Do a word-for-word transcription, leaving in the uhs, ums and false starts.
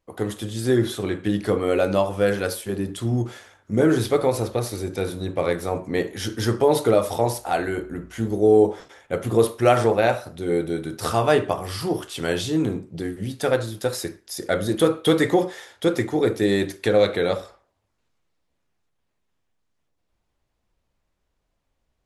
Comme je te disais, sur les pays comme euh, la Norvège, la Suède et tout, même je sais pas comment ça se passe aux États-Unis par exemple, mais je, je pense que la France a le, le plus gros, la plus grosse plage horaire de, de, de travail par jour, t'imagines? De huit heures à dix-huit heures, c'est c'est abusé. Toi, toi, tes cours, toi, tes cours étaient de quelle heure à quelle heure?